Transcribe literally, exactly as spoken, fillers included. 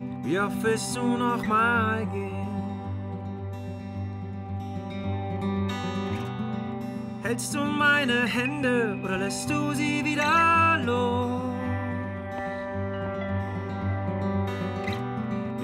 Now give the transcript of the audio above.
Wie oft willst du noch mal gehen? Hältst du meine Hände oder lässt du sie wieder los?